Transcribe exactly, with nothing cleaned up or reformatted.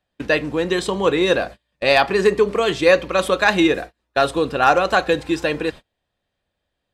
O técnico Anderson Moreira é, apresente um projeto para sua carreira. Caso contrário, o atacante que está emprestado